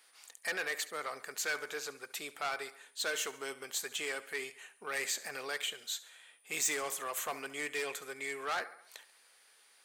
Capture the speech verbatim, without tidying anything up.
and an expert on conservatism, the Tea Party, social movements, the G O P, race and elections. He's the author of From the New Deal to the New Right,